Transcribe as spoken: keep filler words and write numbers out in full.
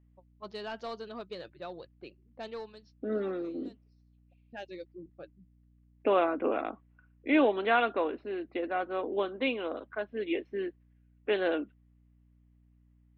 我觉得之后真的会变得比较稳定，感觉我们嗯，一下这个部分。对啊，对啊，因为我们家的狗也是结扎之后稳定了，但是也是变得